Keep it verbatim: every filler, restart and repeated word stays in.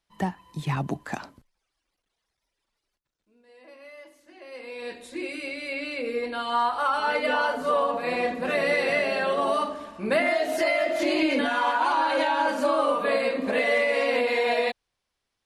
Ta jabuka. Mesečina, a ja zovem vrelo, mesečina, a ja zovem vrelo.